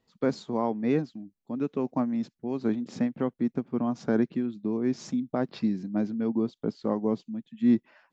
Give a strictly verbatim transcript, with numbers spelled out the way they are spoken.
pessoal mesmo, quando eu estou com a minha esposa, a gente sempre opta por uma série que os dois simpatizem, mas o meu gosto pessoal, eu gosto muito de